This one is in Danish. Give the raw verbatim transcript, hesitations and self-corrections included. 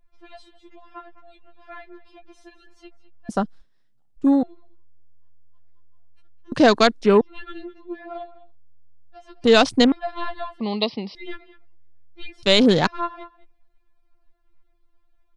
Altså, du, du kan jo godt joke. Det er også nemt for nogen, der sådan svaghed er.